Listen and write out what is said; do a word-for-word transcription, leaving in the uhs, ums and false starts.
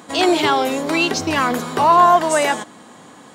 Inhale and reach the arms all the way up.